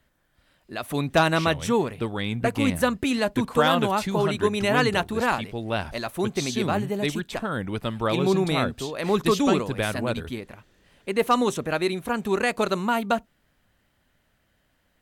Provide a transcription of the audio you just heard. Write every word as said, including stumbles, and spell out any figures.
La fontana maggiore, la cui zampilla tutto l'anno acqua oligominerale naturale, è la fonte medievale della città. Il monumento è molto duro, essendo di pietra, ed è famoso per aver infranto un record mai battuto.